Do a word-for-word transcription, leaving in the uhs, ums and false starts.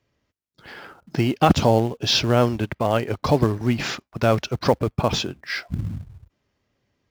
The atoll is surrounded by a coral reef without a proper passage.